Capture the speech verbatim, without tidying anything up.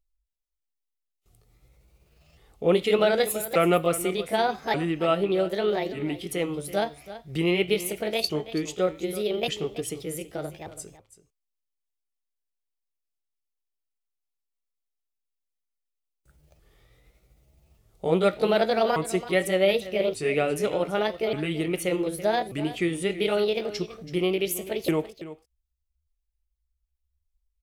on iki numarada Sisterna Basilika Halil İbrahim Yıldırım'la yirmi iki Temmuz'da binine bir sıfır beş nokta üç dört yüz yirmi beş nokta sekizlik galop yaptı. on dört numarada Romantik Gezevey görüntüye geldi. Orhan Akgönül yirmi Temmuz'da bin iki yüzü bir on yedi buçuk binini bir sıfır iki.